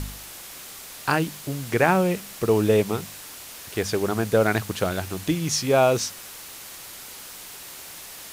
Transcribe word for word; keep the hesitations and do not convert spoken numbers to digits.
Hay un grave problema que seguramente habrán escuchado en las noticias,